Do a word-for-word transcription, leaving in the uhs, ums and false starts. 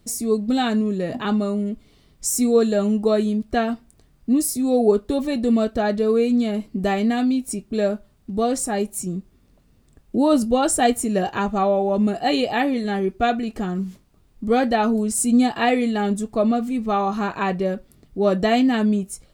siwo gblẽa nu le ame ŋu siwo le ŋgɔ yim ta. Nu siwo wòto vɛ dometɔ aɖewoe nye Dynamite kple Bullseye. Wos Bullseye le aʋawɔwɔ me eye Ireland Republican Brotherhood si nye Ireland dukɔmevi ʋawɔha aɖe wɔ Dynamite